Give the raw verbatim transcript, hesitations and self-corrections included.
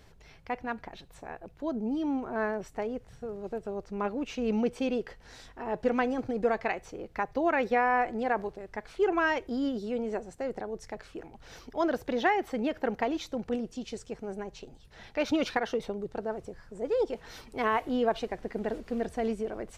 как нам кажется. Под ним э, стоит вот этот вот могучий материк э, перманентной бюрократии, которая не работает как фирма, и ее нельзя заставить работать как фирму. Он распоряжается некоторым количеством политических назначений. Конечно, не очень хорошо, если он будет продавать их за деньги э, и вообще как-то коммер коммерциализировать